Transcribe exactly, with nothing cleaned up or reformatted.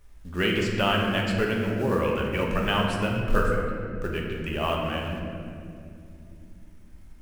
Greatest diamond expert in the world, and he'll pronounce them perfect, predicted the odd man.